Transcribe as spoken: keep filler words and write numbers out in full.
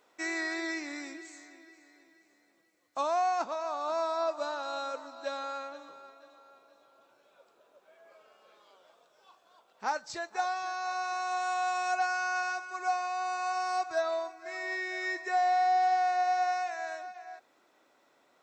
آوردم هرچه دارم را به امید